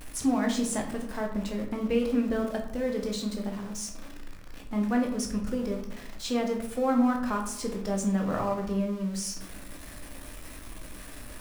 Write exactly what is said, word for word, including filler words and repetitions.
Once more she sent for the carpenter and bade him build a third addition to the house. And when it was completed, she added four more cots to the dozen that were already in use.